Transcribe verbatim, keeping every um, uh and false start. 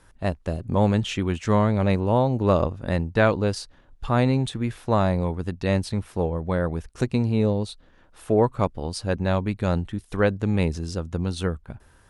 At that moment she was drawing on a long glove, and doubtless pining to be flying over the dancing floor where, with clicking heels, four couples had now begun to thread the mazes of the mazurka.